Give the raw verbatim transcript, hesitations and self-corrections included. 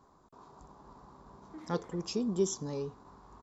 отключить дисней